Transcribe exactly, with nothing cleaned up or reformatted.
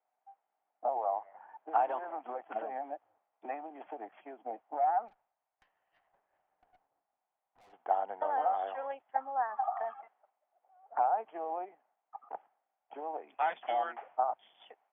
Oh, well. I don't... Would you like to say your name and your city? Excuse me. Ron? This is Don in Northern Ohio. Julie from Alaska. Hi, Julie. Julie. Hi, Stuart. Um, uh,